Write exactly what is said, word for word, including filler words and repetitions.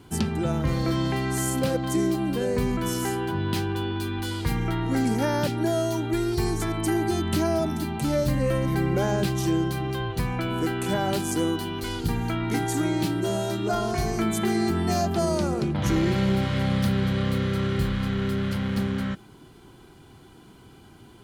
Blind, slept in late. We had no reason to get complicated. Imagine the chasm between the lines we never drew.